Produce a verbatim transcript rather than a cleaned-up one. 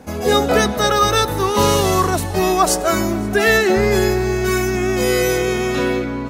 Y aunque tardará tu respuesta en ti,